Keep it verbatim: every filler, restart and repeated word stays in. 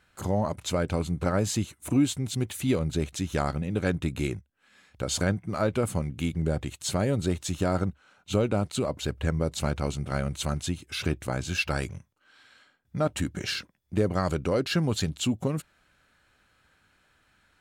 Grand ab zweitausenddreißig frühestens mit vierundsechzig Jahren in Rente gehen. Das Rentenalter von gegenwärtig zweiundsechzig Jahren soll dazu ab September zweitausenddreiundzwanzig schrittweise steigen. Na typisch. Der brave Deutsche muss in Zukunft